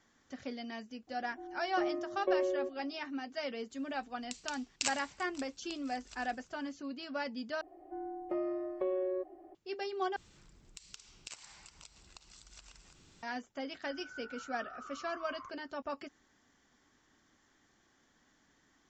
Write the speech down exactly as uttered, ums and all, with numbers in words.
خیلی نزدیک داره. آیا انتخاب اشرف غنی احمدزی رئیس جمهور افغانستان و رفتن به چین و عربستان سعودی و دیدار ای به این معنی از طریق از یک سه کشور فشار وارد کنه تا پاکستان